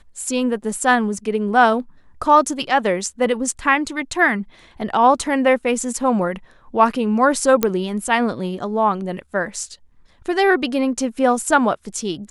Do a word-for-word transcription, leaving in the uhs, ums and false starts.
seeing that the sun was getting low, called to the others that it was time to return, and all turned their faces homeward, walking more soberly and silently along than at first, for they were beginning to feel somewhat fatigued.